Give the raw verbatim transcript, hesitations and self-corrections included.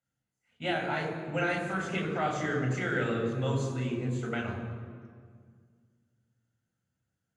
Yeah, I when I first came across your material, it was mostly instrumental.